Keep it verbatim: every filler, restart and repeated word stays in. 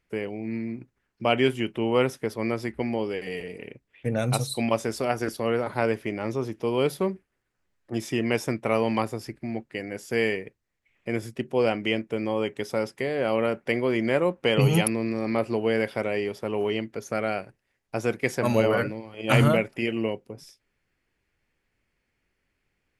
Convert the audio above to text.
este, un, varios youtubers que son así como de, as- Finanzas. como asesor- asesores, ajá, de finanzas y todo eso. Y sí me he centrado más así como que en ese, en ese tipo de ambiente, ¿no? De que, ¿sabes qué? Ahora tengo dinero, pero Ujú. ya no nada más lo voy a dejar ahí, o sea, lo voy a empezar a, a hacer que se A mueva, mover. ¿no? Y a Ajá. invertirlo, pues.